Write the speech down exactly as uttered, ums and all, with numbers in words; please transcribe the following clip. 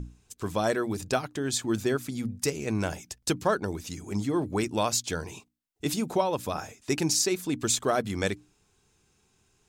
Provider with doctors who are there for you day and night to partner with you in your weight loss journey. If you qualify, they can safely prescribe you medication.